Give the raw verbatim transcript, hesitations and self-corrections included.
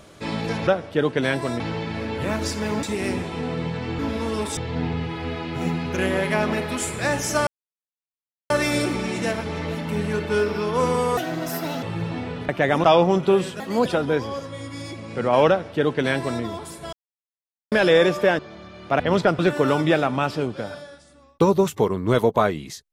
¿Verdad? Quiero que lean conmigo. Entrégame tus pesadillas que yo te doy. Que hagamos estado juntos muchas veces, pero ahora quiero que lean conmigo. Voy a leer este año para que hemos cantado de Colombia la más educada. Todos por un nuevo país.